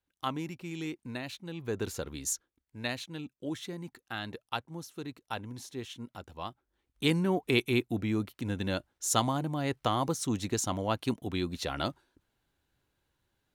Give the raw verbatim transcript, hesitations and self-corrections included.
അമേരിക്കയിലെ national weather service, national oceanic and atmospheric administration അഥവാ NOAA ഉപയോഗിക്കുന്നതിന് സമാനമായ താപ സൂചിക സമവാക്യം ഉപയോഗിച്ചാണ്